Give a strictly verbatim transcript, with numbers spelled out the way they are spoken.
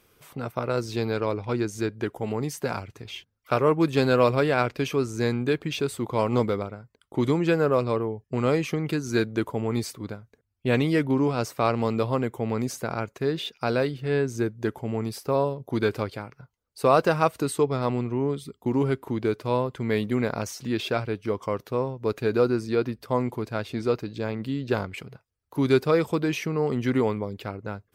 نفر از ژنرال‌های ضد کمونیست ارتش. قرار بود ژنرال‌های ارتش رو زنده پیش سوکارنو ببرن. کدوم ژنرال‌ها رو؟ اوناییشون که ضد کمونیست بودن. یعنی یه گروه از فرماندهان کمونیست ارتش علیه ضد کمونیستا کودتا کردن. ساعت هفت صبح همون روز گروه کودتا تو میدون اصلی شهر جاکارتا با تعداد زیادی تانک و تجهیزات جنگی جمع شدن. کودتای خودشون رو اینجوری عنوان کردن: